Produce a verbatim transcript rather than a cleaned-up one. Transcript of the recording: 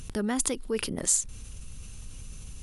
Domestic wickedness.